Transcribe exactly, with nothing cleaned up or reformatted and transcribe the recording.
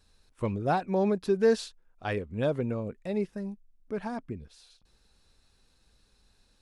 From that moment to this, I have never known anything but happiness.